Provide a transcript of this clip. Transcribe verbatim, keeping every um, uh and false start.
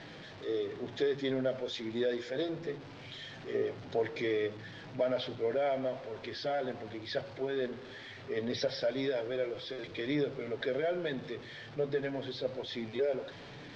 eh, ustedes tienen una posibilidad diferente, eh, porque van a su programa, porque salen, porque quizás pueden en esas salidas ver a los seres queridos, pero los que realmente no tenemos esa posibilidad, los que